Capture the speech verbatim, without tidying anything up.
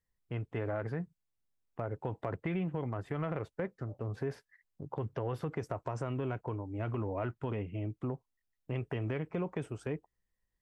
enterarse, para compartir información al respecto. Entonces, con todo eso que está pasando en la economía global, por ejemplo, entender qué es lo que sucede